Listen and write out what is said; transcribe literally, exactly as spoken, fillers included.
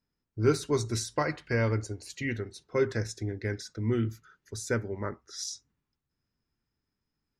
This was despite parents and students protesting against the move for several months.